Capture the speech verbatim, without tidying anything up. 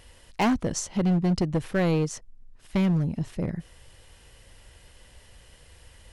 Athos had invented the phrase family affair.